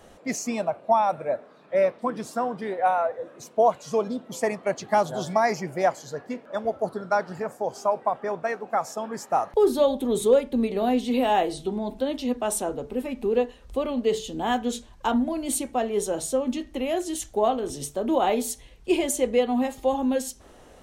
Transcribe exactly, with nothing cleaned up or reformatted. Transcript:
piscina, quadra, é, condição de uh, esportes olímpicos serem praticados dos mais diversos aqui, é uma oportunidade de reforçar o papel da educação no Estado. Os outros oito milhões de reais do montante repassado à Prefeitura foram destinados à municipalização de três escolas estaduais que receberam reformas